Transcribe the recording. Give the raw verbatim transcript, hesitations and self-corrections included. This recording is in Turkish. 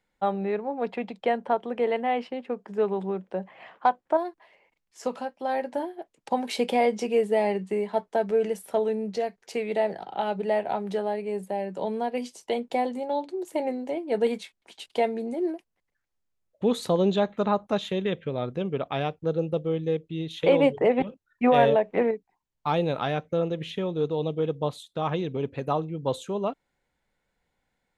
Anlıyorum ama çocukken tatlı gelen her şey çok güzel olurdu. Hatta sokaklarda pamuk şekerci gezerdi. Hatta böyle salıncak çeviren abiler, amcalar gezerdi. Onlara hiç denk geldiğin oldu mu senin de? Ya da hiç küçükken bindin mi? Bu salıncakları hatta şeyle yapıyorlar değil mi? Böyle ayaklarında böyle bir şey Evet, evet. oluyordu. Ee, Yuvarlak, evet. aynen ayaklarında bir şey oluyordu. Ona böyle bas daha hayır böyle pedal gibi basıyorlar.